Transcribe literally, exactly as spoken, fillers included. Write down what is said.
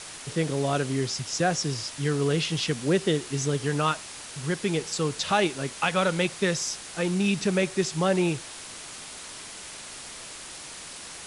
I think a lot of your success is your relationship with it is like, you're not gripping it so tight. Like, I got to make this, I need to make this money.